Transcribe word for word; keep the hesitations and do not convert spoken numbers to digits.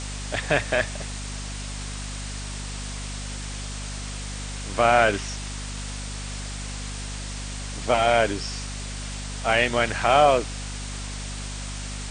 Vários. Vários. A Amy Winehouse.